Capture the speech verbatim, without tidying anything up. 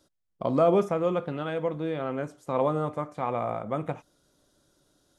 والله بص، عايز اقول لك ان انا ايه برضه ايه، انا ناس مستغربه ان انا ما اتفرجتش على بنك الحظ.